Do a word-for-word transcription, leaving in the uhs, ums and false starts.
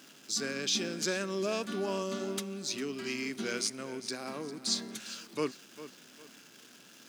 Possessions and loved ones you'll leave, there's no doubt. But